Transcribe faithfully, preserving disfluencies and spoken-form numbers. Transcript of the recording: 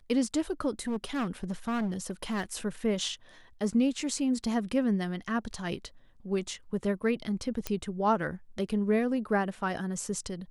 It is difficult to account for the fondness of cats for fish, as nature seems to have given them an appetite, which, with their great antipathy to water, they can rarely gratify unassisted.